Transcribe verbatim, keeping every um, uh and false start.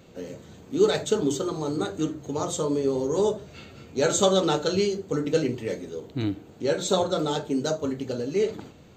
ಇವರು ಆಕ್ಚುಲ್ ಮುಸಲ್ಮಾನ್ನ ಇವ್ರು ಕುಮಾರಸ್ವಾಮಿ ಅವರು ಎರಡ್ ಸಾವಿರದ ನಾಲ್ಕಲ್ಲಿ ಪೊಲಿಟಿಕಲ್ ಎಂಟ್ರಿ ಆಗಿದ್ದವರು. ಎರಡ್ ಸಾವಿರದ ನಾಲ್ಕಿಂದ ಪೊಲಿಟಿಕಲ್ ಅಲ್ಲಿ